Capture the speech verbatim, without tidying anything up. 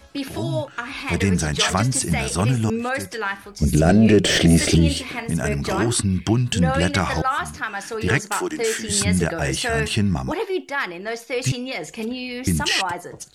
bei dem sein Schwanz in der Sonne leuchtet und landet schließlich in einem großen, bunten Blätterhaufen direkt vor den Füßen der Eichhörnchen-Mama.